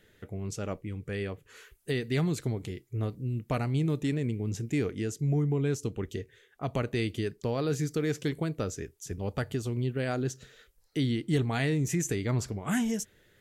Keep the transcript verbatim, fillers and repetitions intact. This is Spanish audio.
con un setup y un payoff. Eh, digamos como que no, para mí no tiene ningún sentido y es muy molesto porque aparte de que todas las historias que él cuenta se, se nota que son irreales y, y el mae insiste, digamos como, ay, es